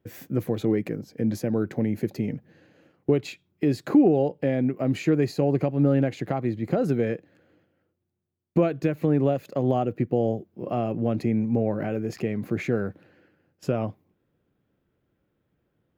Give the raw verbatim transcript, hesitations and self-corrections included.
The Force Awakens in December twenty fifteen, which is cool, and I'm sure they sold a couple million extra copies because of it, but definitely left a lot of people uh, wanting more out of this game for sure. So